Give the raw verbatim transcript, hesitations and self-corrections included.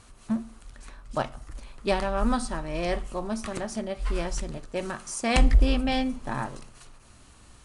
¿Mm? Bueno, y ahora vamos a ver cómo están las energías en el tema sentimental.